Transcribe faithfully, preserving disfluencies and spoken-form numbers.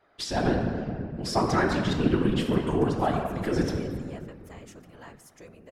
Seven. Well, sometimes you just need to reach for Coors Light because it's